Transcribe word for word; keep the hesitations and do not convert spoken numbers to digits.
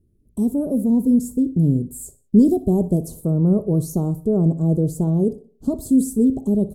Ever-evolving sleep needs. Need a bed that's firmer or softer on either side? Helps you sleep at a